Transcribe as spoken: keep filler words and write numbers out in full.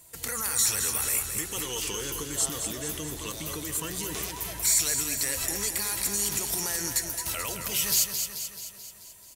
Pronásledovali. Vypadalo to, jako by snad lidé tomu chlapíkovi fandili. Sledujte unikátní dokument Loupeže.